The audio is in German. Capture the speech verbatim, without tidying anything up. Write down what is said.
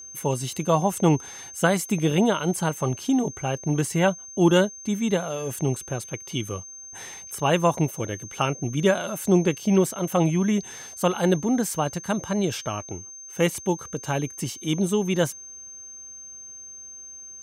Vorsichtiger Hoffnung, sei es die geringe Anzahl von Kinopleiten bisher oder die Wiedereröffnungsperspektive. Zwei Wochen vor der geplanten Wiedereröffnung der Kinos Anfang Juli soll eine bundesweite Kampagne starten. Facebook beteiligt sich ebenso wie das